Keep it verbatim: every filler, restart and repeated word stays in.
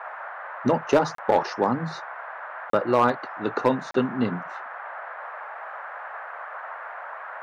Not just Bosch ones, but like the Constant Nymph.